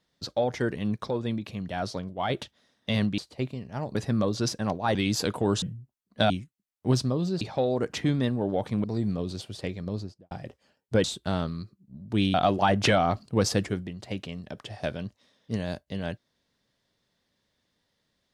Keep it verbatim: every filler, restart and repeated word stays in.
was altered and clothing became dazzling white and be taken out with him, Moses, and Elijah. These, of course, uh, was Moses. Behold, two men were walking. We believe Moses was taken. Moses died. But um, we uh, Elijah was said to have been taken up to heaven in a in a